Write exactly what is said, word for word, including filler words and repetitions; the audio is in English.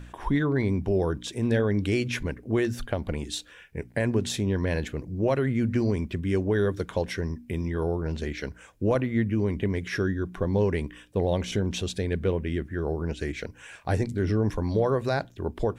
querying boards in their engagement with companies and with senior management. What are you doing to be aware of the culture in, in your organization? What are you doing to make sure you're promoting the long-term sustainability of your organization? I think there's room for more of that. The report